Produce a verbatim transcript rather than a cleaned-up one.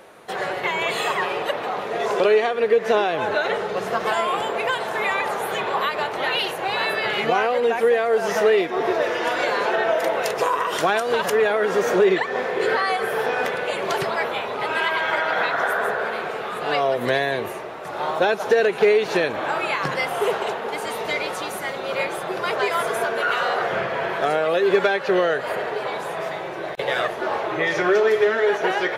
But are you having a good time? What's the high? No, we got three hours of sleep. Well, I got three hours of sleep. Why only three hours of sleep? Why only three hours of sleep? Because it wasn't working, and then I had rugby practice this morning. So oh man, that's dedication. Oh yeah, this this is thirty-two centimeters. We might be onto something now. All right, I'll let you get back to work. He's really nervous, Mister